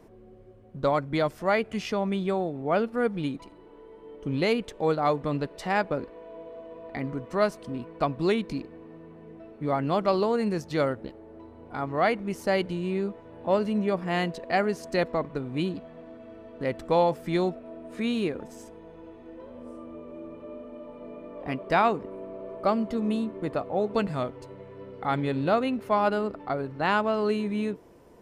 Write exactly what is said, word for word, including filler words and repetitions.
Don't be afraid to show me your vulnerability, to lay it all out on the table, and to trust me completely. You are not alone in this journey. I am right beside you, holding your hand every step of the way. Let go of your fears and doubt. Come to me with an open heart. I am your loving Father. I will never leave you